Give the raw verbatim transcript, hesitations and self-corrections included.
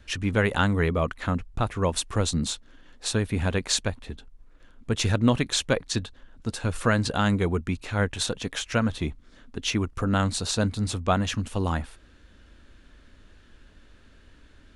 should be very angry about Count Paterov's presence, Sophie had expected. But she had not expected that her friend's anger would be carried to such extremity that she would pronounce a sentence of banishment for life.